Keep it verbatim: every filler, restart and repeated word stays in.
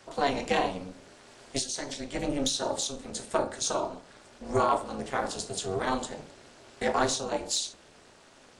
playing a game is essentially giving himself something to focus on rather than the characters that are around him. It isolates